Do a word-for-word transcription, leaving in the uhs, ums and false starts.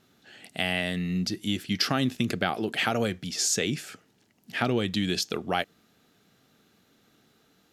And if you try and think about, look, how do I be safe? How do I do this the right